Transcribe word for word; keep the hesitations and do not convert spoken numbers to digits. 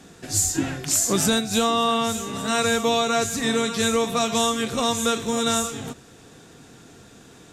حسین جان هر عبارتی رو که رفقا میخوام بخونم